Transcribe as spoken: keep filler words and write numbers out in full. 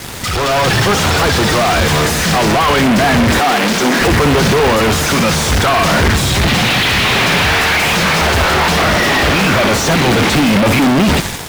For our first hyperdrive, allowing mankind to open the doors to the stars. We have assembled a team of unique